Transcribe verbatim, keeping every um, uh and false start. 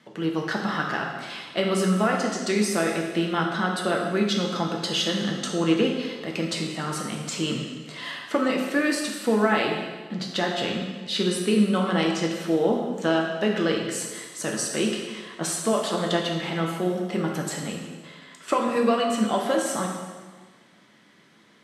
Level Kapahaka, and was invited to do so at the Matatua regional competition in Torere back in two thousand ten. From that first foray into judging, she was then nominated for the big leagues, so to speak, a spot on the judging panel for Te Matatini. From her Wellington office, I